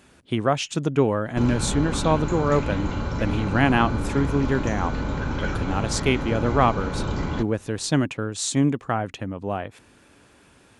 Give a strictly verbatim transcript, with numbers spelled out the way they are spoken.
He rushed to the door, and no sooner saw the door open than he ran out and threw the leader down, but could not escape the other robbers, who with their scimitars soon deprived him of life.